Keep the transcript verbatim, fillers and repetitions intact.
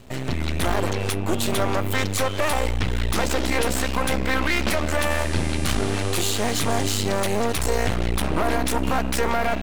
Gucci na my feet today, maisha kila siku ni birika mzee. Kishash maisha yote, mara tupate mara